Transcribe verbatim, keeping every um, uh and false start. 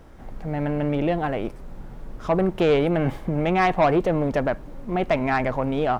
ทำไมมันมันมีเรื่องอะไรอีกเขาเป็นเกย์ที่มันไม่ง่ายพอที่จะมึงจะแบบไม่แต่งงานกับคนนี้เหรอ